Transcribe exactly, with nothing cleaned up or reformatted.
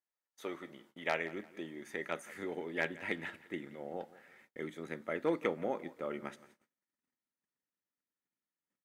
そういうふうにいられるっていう生活をやりたいなっていうのを、えうちの先輩と今日も言っておりました。